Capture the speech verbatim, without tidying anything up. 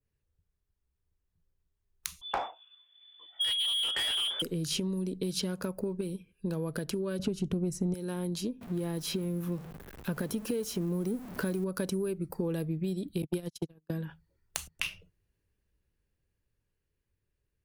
Ekimuli ekya kakobe nga wakati waakyo kitobese ne langi ya kyenvu. Akati k'ekimuli kali wakati w'ebikoola bibiri ebya kiragala.